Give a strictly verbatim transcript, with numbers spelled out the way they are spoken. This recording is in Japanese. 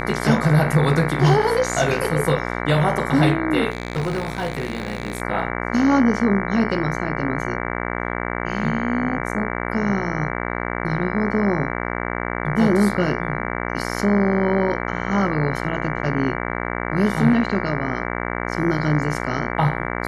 できちゃおうかなって思う時もある。そうそう。山とか入ってどこでも生えてるじゃないですか。そうです。生えてます、生えてます。えー、そっか。なるほど。じゃあなんか、そう、ハーブを育てたり、お休みの日とかはそんな感じですか？あ、